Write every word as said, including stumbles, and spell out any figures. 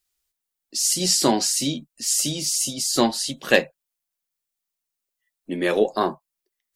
six cent six, six six cents cyprès. Numéro un.